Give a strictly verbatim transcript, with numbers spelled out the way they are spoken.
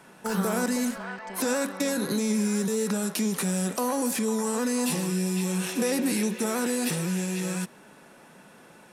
Body that can't mean it like you can. Oh, if you want it, yeah, yeah, yeah. Baby, you got it, yeah, yeah, yeah.